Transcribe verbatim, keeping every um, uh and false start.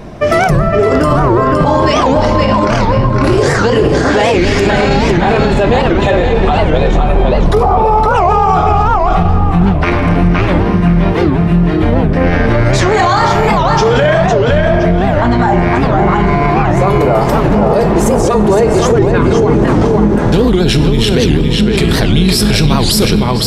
انا من زمان بحب بلاش بلاش بلاش شوية شوية شوية شوية انا معي انا معي سمرة بصير صوته هيك شوي. دورة جوري جبال كل خميس جمعة وسبت